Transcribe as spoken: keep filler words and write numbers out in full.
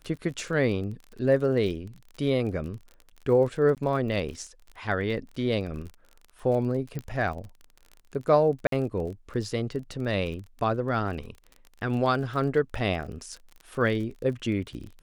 to Katrine Leveille D'Enghien, daughter of my niece, Harriet D'Enghien, formerly Capel, the gold bangle presented to me by the Rani, and one hundred pounds, free of duty.